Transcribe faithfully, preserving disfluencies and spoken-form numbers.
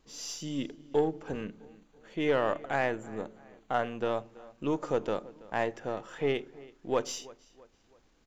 She opened her eyes and looked at her watch.